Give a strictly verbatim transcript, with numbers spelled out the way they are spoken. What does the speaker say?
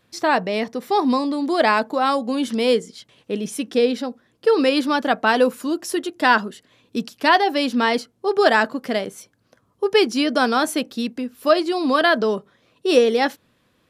está aberto, formando um buraco há alguns meses. Eles se queixam que o mesmo atrapalha o fluxo de carros e que cada vez mais o buraco cresce. O pedido à nossa equipe foi de um morador e ele afirma